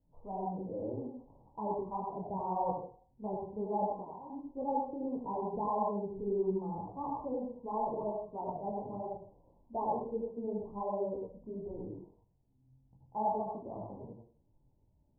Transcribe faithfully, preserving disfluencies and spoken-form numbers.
cleansing, I talk about like the red flags that I see. I dive into my hot takes, why it works, why it doesn't work. That is just the entire debrief of Lucky Girlfriend.